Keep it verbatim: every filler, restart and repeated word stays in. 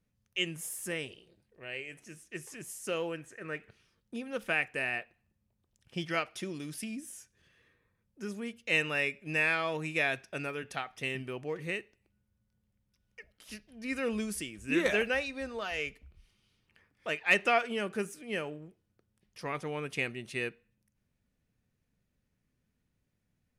insane, right? It's just it's just so insane. Like, even the fact that he dropped two Lucy's this week, and like now he got another top ten Billboard hit. These are Lucy's. They're, yeah. they're not even like, like I thought, you know, because you know, Toronto won the championship.